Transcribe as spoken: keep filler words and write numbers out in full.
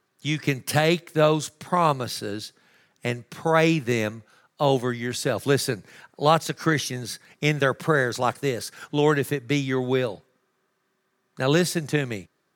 You can take those promises and pray them over yourself. Listen, lots of Christians in their prayers like this: Lord, if it be your will. Now listen to me.